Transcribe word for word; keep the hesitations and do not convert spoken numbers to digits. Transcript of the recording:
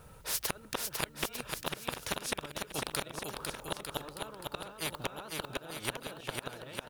स्थल पर हड्डी पत्थर से बने उपकरण उपकरण औजारों का एक बड़ा एक बड़ा यज्ञ है।